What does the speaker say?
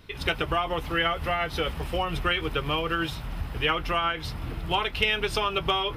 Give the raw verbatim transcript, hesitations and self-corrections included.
It's got the Bravo three outdrive, so it performs great with the motors, the outdrives. A lot of canvas on the boat.